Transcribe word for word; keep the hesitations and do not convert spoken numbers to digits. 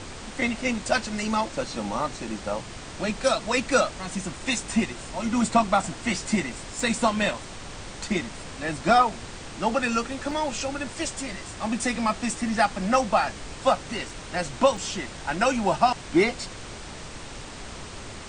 Can't you can't even touch him, Nemo? Touch your mom's titties, though. Wake up, wake up. I see some fish titties. All you do is talk about some fish titties. Say something else. Titties. Let's go. Nobody looking. Come on, show me them fish titties. I'll be taking my fish titties out for nobody. Fuck this. That's bullshit. I know you a hoe, bitch.